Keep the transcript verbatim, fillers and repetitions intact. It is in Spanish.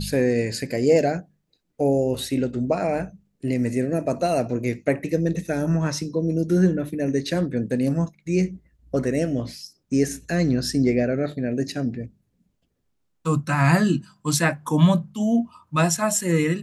se, se cayera o si lo tumbaba, le metiera una patada, porque prácticamente estábamos a cinco minutos de una final de Champions. Teníamos diez o tenemos diez años sin llegar a una final de Champions. Total, o sea, ¿cómo tú vas a ceder